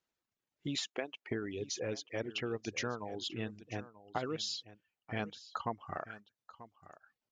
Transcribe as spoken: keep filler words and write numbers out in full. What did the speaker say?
He spent periods as editor of the journals in an "Iris" and "Comhar".